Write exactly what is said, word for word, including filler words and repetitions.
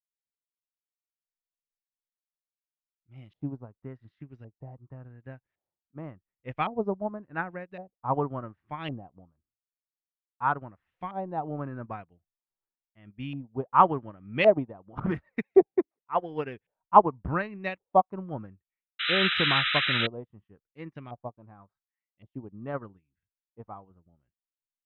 Man, she was like this and she was like that and da da da da. Man, if I was a woman and I read that, I would want to find that woman. I'd want to find that woman in the Bible and be with. I would want to marry that woman. I would would I would bring that fucking woman into my fucking relationship, into my fucking house, and she would never leave if I was a woman.